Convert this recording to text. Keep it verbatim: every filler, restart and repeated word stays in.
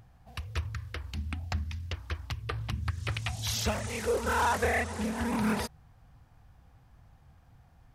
最後まで